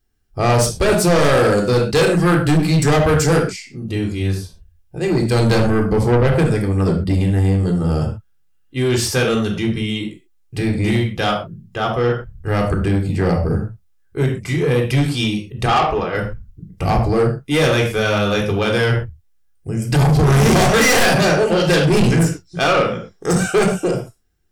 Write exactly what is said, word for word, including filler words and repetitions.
Uh, Spencer, the Denver Dookie Dropper Church. Dookies. I think we've done Denver before, but I couldn't think of another D name. And uh, you said on the Doopy... Dookie. Do, do, Dopper? Dropper, Dookie Dropper. Uh, do, uh, Dookie Doppler. Doppler? Yeah, like the like the weather. Like the Doppler. Yeah, I don't know what that means. I don't know.